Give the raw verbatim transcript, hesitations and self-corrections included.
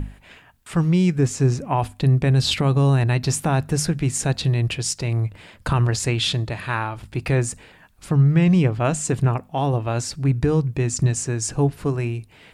For me, this has often been a struggle, and I just thought this would be such an interesting conversation to have, because for many of us, if not all of us, we build businesses hopefully